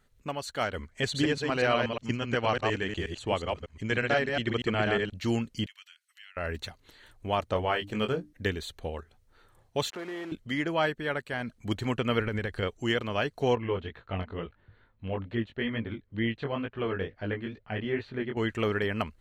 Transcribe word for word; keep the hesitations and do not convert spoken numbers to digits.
നമസ്കാരം. S B S Malayalam ഇന്നത്തെ വാർത്തയിലേക്ക് സ്വാഗതം. ഇന്ന് രണ്ടായിരത്തി ഇരുപത്തിനാല് ജൂൺ ഇരുപത് വ്യാഴാഴ്ച. വാർത്ത വായിക്കുന്നത് ഡെലിസ് പോൾ. ഓസ്ട്രേലിയയിൽ വീട് വായ്പയടയ്ക്കാൻ ബുദ്ധിമുട്ടുന്നവരുടെ നിരക്ക് ഉയർന്നതായി കോർലോജിക് കണക്കുകൾ. മോർട്ട്ഗേജ് പേയ്മെന്റിൽ വീഴ്ച വന്നിട്ടുള്ളവരുടെ അല്ലെങ്കിൽ അരിയേഴ്സിലേക്ക് പോയിട്ടുള്ളവരുടെ എണ്ണം